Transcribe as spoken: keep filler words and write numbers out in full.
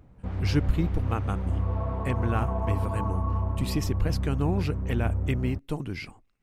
Je prie pour ma maman. Aime-la, mais vraiment. Tu sais, c'est presque un ange, elle a aimé tant de gens.